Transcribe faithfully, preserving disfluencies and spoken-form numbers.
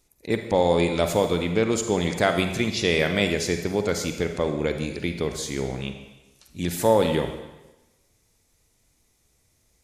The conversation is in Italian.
E poi la foto di Berlusconi, il capo in trincea, Mediaset vota sì per paura di ritorsioni. Il Foglio.